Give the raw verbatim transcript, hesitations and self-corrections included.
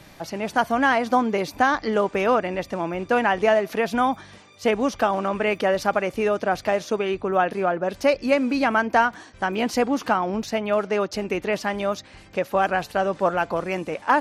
En esta zona es donde está lo peor en este momento. En Aldea del Fresno se busca a un hombre que ha desaparecido tras caer su vehículo al río Alberche, y en Villamanta también se busca a un señor de ochenta y tres años que fue arrastrado por la corriente.